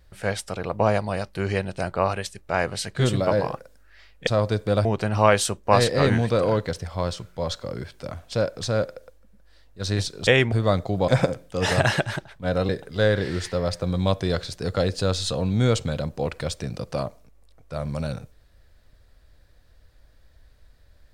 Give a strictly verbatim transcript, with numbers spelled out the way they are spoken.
festarilla bajamaja tyhjennetään kahdesti päivässä, kysypä Kyllä, vaan. Ei, sä otit vielä... Muuten haissu paska Ei, ei muuten oikeasti haissu paska yhtään. Se, se, ja siis ei hyvän kuva tuota, meidän leiriystävästämme Matiaksesta, joka itse asiassa on myös meidän podcastin tota, tämmönen